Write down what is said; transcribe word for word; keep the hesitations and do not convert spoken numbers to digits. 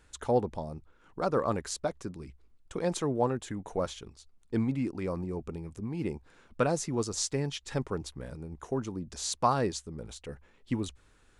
is called upon, rather unexpectedly, to answer one or two questions immediately on the opening of the meeting, but as he was a stanch temperance man and cordially despised the minister, he was